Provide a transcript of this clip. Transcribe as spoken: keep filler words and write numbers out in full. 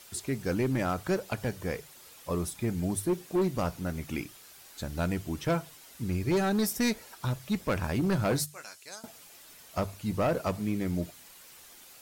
उसके गले में आकर अटक गए और उसके मुंह से कोई बात ना निकली। चंदा ने पूछा, मेरे आने से आपकी पढ़ाई में हर्ष पड़ा क्या? अब की बार अवनी ने मुंह